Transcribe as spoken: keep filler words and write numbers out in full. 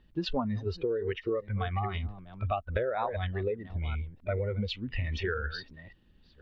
This one is the story which grew up in my mind, about the bare outline related to me by one of Miss Rutan's hearers.